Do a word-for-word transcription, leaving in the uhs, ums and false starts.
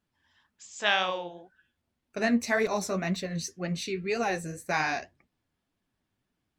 So... But then Terry also mentions when she realizes that